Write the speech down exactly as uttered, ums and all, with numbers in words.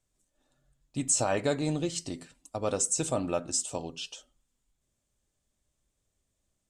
Die Zeiger gehen richtig, aber das Ziffernblatt ist verrutscht.